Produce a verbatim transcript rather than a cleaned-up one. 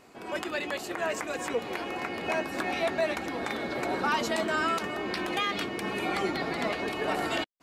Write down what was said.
Poi ti vuoi rimescere la situazione? Cazzo, che è bene chiuso. Vai, c'è una...